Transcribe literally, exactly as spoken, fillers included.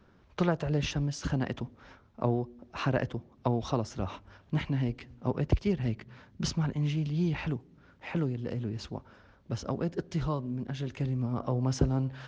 طلعت عليه الشمس خنقته أو حرقته أو خلص راح. نحن هيك أوقات كتير هيك بسمع الإنجيل هي حلو حلو يلي قاله يسوع، بس أوقات اضطهاد من أجل كلمة أو مثلا